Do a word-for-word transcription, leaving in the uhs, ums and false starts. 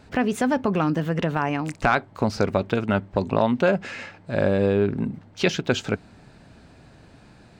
Prawicowe poglądy wygrywają. Tak, konserwatywne poglądy. Cieszy też frekwencja.